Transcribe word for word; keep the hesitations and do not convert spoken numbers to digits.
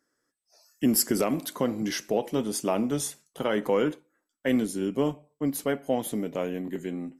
Insgesamt konnten die Sportler des Landes drei Gold-, eine Silber- und zwei Bronzemedaillen gewinnen.